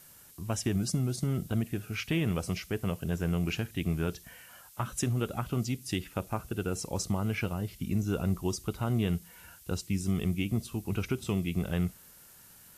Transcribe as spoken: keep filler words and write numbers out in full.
Was wir wissen müssen, damit wir verstehen, was uns später noch in der Sendung beschäftigen wird: achtzehnhundertachtundsiebzig verpachtete das Osmanische Reich die Insel an Großbritannien, das diesem im Gegenzug Unterstützung gegen ein